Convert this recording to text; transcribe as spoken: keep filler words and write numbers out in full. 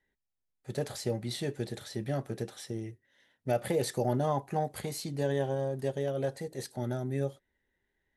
Peut-être c'est ambitieux, peut-être c'est bien, peut-être c'est... Mais après, est-ce qu'on a un plan précis derrière, euh, derrière la tête? Est-ce qu'on a un mur?